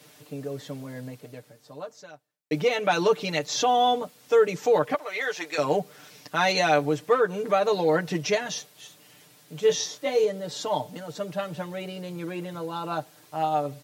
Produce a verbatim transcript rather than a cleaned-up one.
can go somewhere and make a difference. So let's uh, begin by looking at Psalm thirty-four. A couple of years ago, I uh, was burdened by the Lord to just just stay in this psalm. You know, sometimes I'm reading and you're reading a lot of uh,